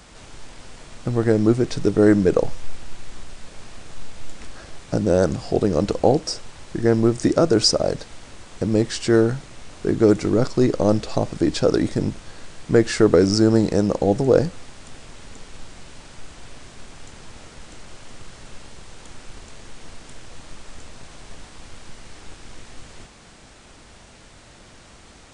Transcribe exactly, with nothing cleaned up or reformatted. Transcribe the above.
and we're going to move it to the very middle. And then holding onto Alt, you're going to move the other side and make sure they go directly on top of each other. You can make sure by zooming in all the way.